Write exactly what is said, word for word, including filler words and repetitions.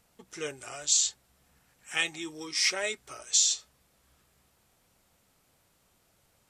discipline us, and He will shape us